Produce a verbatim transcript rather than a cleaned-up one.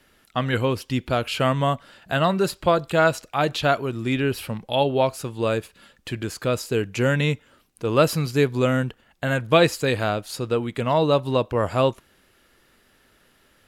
I'm your host, Deepak Sharma, and on this podcast, I chat with leaders from all walks of life to discuss their journey, the lessons they've learned, and advice they have so that we can all level up our health.